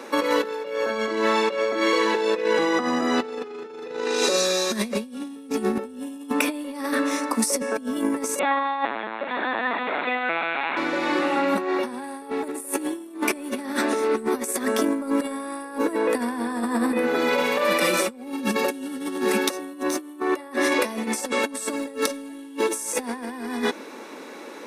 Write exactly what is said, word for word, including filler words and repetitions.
Maririnig kaya kung sabihin na sa mapapansin kaya luha sa aking mga mata. Ngayong hindi nakikita galing sa pusong nag-iisa.